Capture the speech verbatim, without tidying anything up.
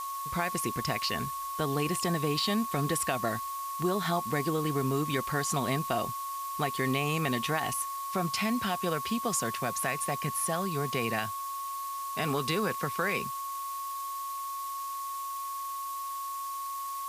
Privacy protection, the latest innovation from Discover, will help regularly remove your personal info, like your name and address, from ten popular people search websites that could sell your data. And we'll do it for free.